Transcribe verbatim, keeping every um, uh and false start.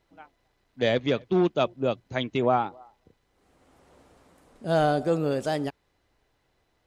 để việc tu tập được thành tựu ạ. À, có người ta nhắn